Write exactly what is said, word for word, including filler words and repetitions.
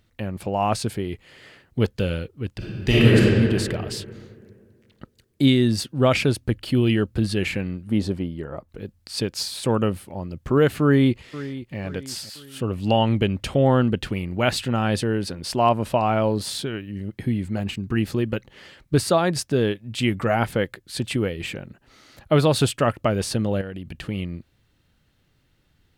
and philosophy with the with the things that you discuss is Russia's peculiar position vis-a-vis Europe. It sits sort of on the periphery, and it's sort of long been torn between westernizers and Slavophiles, who you've mentioned briefly. But besides the geographic situation, I was also struck by the similarity between